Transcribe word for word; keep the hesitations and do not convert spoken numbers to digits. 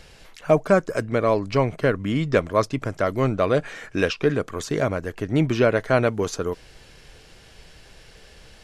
هاوکات ئەدمیرال جۆن کەربی دەمڕاستی پەنتاگۆن دەڵێ لەشکر لە پرۆسەی ئامادەکردنی بژارەکانە بۆ سەرۆک